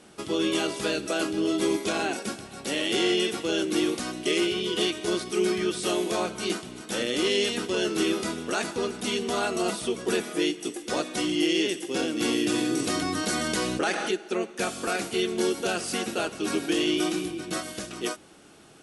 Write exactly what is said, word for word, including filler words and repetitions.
Põe as verbas no lugar, é Evanil. Quem reconstruiu São Roque é Evanil. Pra continuar nosso prefeito, vote Evanil. Pra que trocar, pra que mudar, se tá tudo bem?